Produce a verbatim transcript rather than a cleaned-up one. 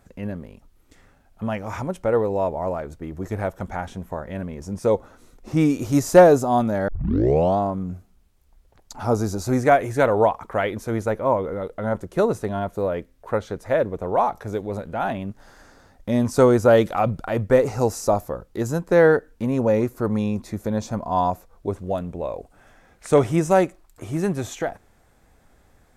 enemy. I'm like, oh, how much better would a lot of our lives be if we could have compassion for our enemies? And so he he says on there, um, how's this? So he's got he's got a rock, right? And so he's like, oh, I'm gonna have to kill this thing. I have to like crush its head with a rock because it wasn't dying. And so he's like, I, I bet he'll suffer. Isn't there any way for me to finish him off with one blow? So he's like, he's in distress.